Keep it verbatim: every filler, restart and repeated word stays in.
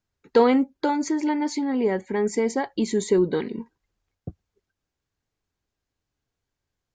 Adoptó entonces la nacionalidad francesa y su seudónimo.